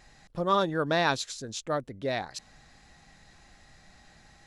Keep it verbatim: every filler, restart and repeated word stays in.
Put on your masks and start the gas.